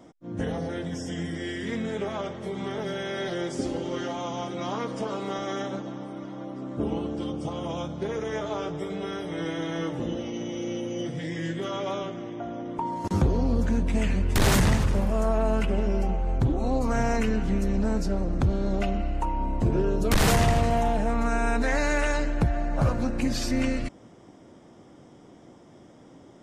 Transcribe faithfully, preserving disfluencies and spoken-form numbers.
रात में सोया ना था मैं, वो तो था तेरे याद में वो ही रात। लोग कहते हैं पागल तू, मैं भी न जाना, दिल लुटाया है मैंने अब किसी